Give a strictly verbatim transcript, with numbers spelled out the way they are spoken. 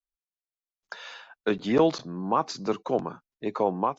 It jild moat der komme, ek al moat